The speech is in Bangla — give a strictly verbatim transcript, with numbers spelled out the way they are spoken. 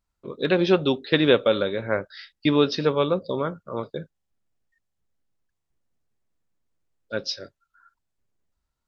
এটা ভীষণ দুঃখেরই ব্যাপার লাগে। হ্যাঁ, কি বলছিলে বলো তোমার আমাকে। আচ্ছা।